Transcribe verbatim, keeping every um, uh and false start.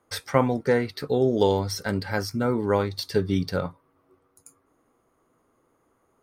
promulgate all laws and has no right to veto.